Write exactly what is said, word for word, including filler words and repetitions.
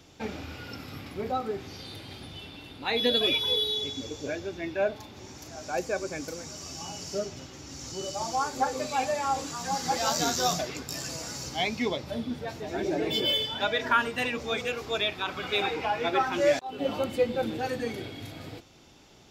बेटा वेट भाई इधर देखो एक मिनट गाइस का सेंटर गाइस से आपको सेंटर में सर आवाज छाड़ के पहले आओ आवाज आ जाओ थैंक यू भाई थैंक यू कबीर खान इधर ही रुको इधर रुको रेड कारपेट पे रुको कबीर खान के सेंटर में सारे देखिए